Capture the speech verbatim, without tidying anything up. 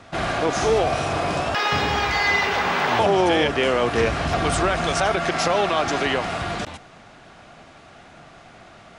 Oh, oh dear. dear, oh dear. That was reckless, out of control, Nigel de Jong.